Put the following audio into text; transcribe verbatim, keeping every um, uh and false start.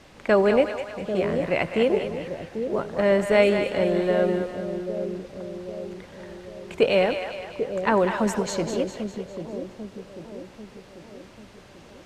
كونت يعني رئتين زي الاكتئاب أو الحزن الشديد.